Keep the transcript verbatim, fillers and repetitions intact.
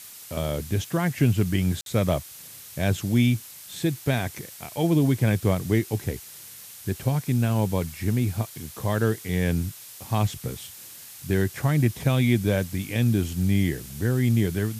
uh, distractions are being set up as we sit back. Over the weekend, I thought, wait, okay, they're talking now about Jimmy Carter in hospice. They're trying to tell you that the end is near, very near. They're,